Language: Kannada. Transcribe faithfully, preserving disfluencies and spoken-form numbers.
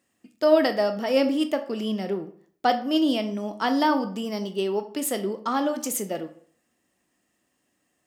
ತೋಡದ ಭಯಭೀತ ಕುಲೀನರು ಪದ್ಮಿನಿಯನ್ನು ಅಲ್ಲಾವುದ್ದೀನನಿಗೆ ಒಪ್ಪಿಸಲು ಆಲೋಚಿಸಿದರು.